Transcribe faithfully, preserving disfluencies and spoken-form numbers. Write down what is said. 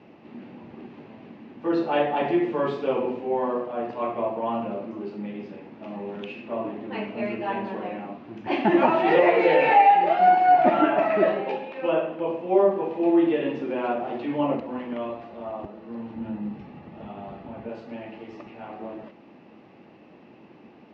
First, I, I do first, though, before I talk about Rhonda, who is amazing. Uh, where she's probably doing My fairy godmother right now. uh, but before before we get into that, I do want to bring up uh, the room and uh, my best man, Casey Kaplan.